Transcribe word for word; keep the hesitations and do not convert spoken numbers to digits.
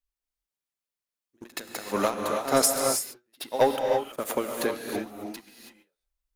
Mit der Tabulator-Taste die Auto verfolgte Punkte.